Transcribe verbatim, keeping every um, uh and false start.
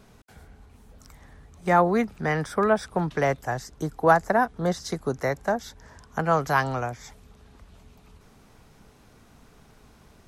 Hi ha huit mènsules completes i quatre més xicotetes en els angles.